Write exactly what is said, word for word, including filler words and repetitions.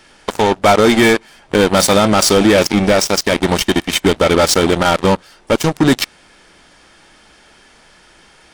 خب برای مثلا مسائلی از این دست هست که اگه مشکلی پیش بیاد برای وسایل مردم و چون پول